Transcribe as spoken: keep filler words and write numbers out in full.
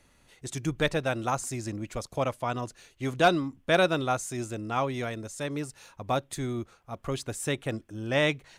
is to do better than last season, which was quarterfinals. You've done better than last season. Now you are in the semis, about to approach the second leg.